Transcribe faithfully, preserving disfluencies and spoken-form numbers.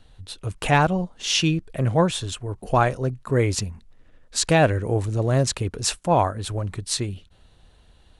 of cattle, sheep, and horses were quietly grazing, scattered over the landscape as far as one could see.